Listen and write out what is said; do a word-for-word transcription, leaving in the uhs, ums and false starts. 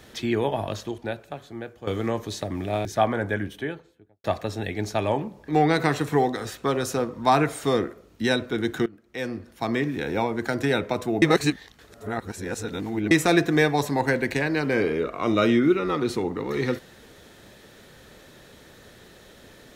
Ti år har et stort nettverk som vi prøver nå å få samlet sammen en del utstyr. Så kan starta sin egen salong. Många kanske frågar, spør seg, varför hjälper vi kun en familj? Ja, vi kan inte hjälpa två. Visa lite mer vad som har skett i Kenya. Alla djuren vi såg, det var ju helt...